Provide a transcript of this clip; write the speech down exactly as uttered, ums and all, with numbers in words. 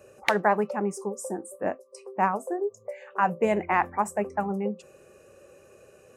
Part of Bradley County Schools since the two thousand. I've been at Prospect Elementary.